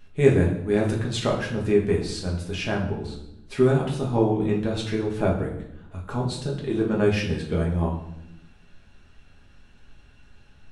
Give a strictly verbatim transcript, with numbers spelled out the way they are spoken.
Here then we have the construction of the abyss and the shambles. Throughout the whole industrial fabric, a constant elimination is going on.